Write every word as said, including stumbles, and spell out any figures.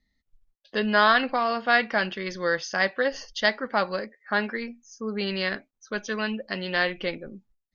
The non-qualified countries were Cyprus, Czech Republic, Hungary, Slovenia, Switzerland and United Kingdom.